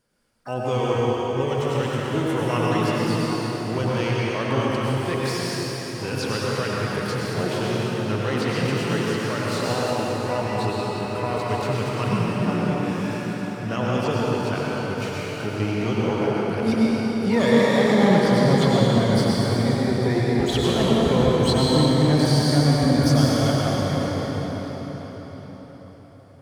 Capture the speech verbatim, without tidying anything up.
Although low interest rates are good for a lot of reasons, when they are going to fix this, right, they're trying to fix inflation, they're raising interest rates to try to solve the problems that are caused by too much money. Now all those other things happen, which could be good or bad. Yeah, economics is much like medicine. If they prescribe a pill or something, you necessarily can decide that.